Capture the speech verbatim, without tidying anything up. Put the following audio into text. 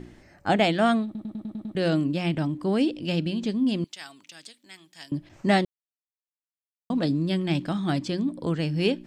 Ở Đài Loan, đường giai đoạn cuối gây biến chứng nghiêm trọng cho chức năng thận nên số bệnh nhân này có hội chứng ure huyết.